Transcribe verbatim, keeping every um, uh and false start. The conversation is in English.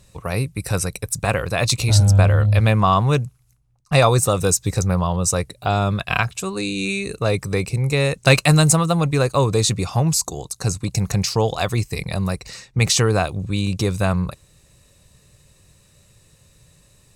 right? Because like it's better. The education's uh, better. And my mom would, I always love this because my mom was like, um, actually, like they can get like, and then some of them would be like, oh, they should be homeschooled because we can control everything and like make sure that we give them